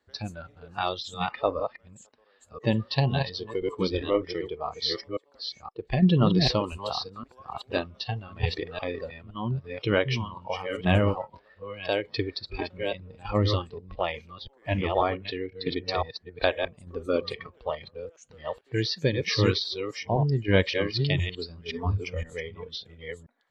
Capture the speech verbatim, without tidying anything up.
antenna and houses that cover. The antenna is equipped with an rotary device. Depending on the sonar type, the antenna may be either non-directional or narrow directivity pattern in the horizontal plane and a wide directivity pattern in the vertical plane. The receiver ensures all the directions can within the monitoring radius.